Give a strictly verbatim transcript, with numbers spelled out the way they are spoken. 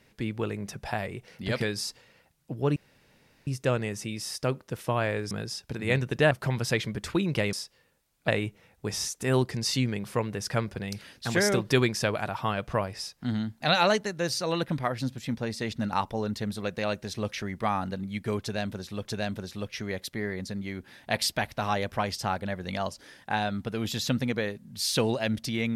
be willing to pay. Yep. Because what he, he's done is he's stoked the fires, but at the end of the day, conversation between games, a we're still consuming from this company, it's and true. We're still doing so at a higher price. Mm-hmm. And I like that there's a lot of comparisons between PlayStation and Apple in terms of like they like this luxury brand, and you go to them for this look to them for this luxury experience, and you expect the higher price tag and everything else. Um, but there was just something a bit soul emptying